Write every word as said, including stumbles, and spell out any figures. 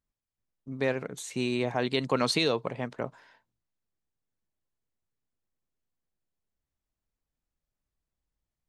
ver si es alguien conocido, por ejemplo.